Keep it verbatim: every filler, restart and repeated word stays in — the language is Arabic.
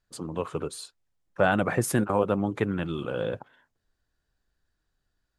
بس الموضوع خلص. فانا بحس ان هو ده ممكن ال...